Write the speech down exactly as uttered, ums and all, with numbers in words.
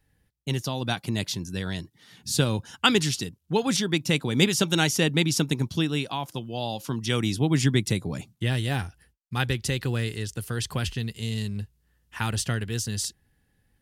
And it's all about connections therein. So I'm interested. What was your big takeaway? Maybe it's something I said, maybe something completely off the wall from Jody's. What was your big takeaway? Yeah, yeah. My big takeaway is the first question in How to Start a Business.